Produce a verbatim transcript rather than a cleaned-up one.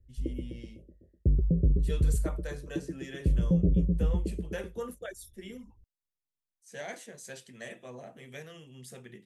de, de outras capitais brasileiras, não. Então, tipo, deve quando faz frio. Você acha? Você acha que neva lá? No inverno eu não, não saberia.